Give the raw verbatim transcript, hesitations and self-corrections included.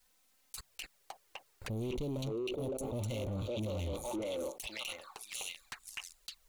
Owetena ok ohero nyoyo.